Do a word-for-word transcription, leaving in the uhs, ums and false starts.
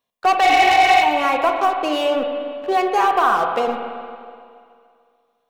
ก็เป็นยังไงก็เข้าตีมเพื่อนเจ้าบ่าวเป็น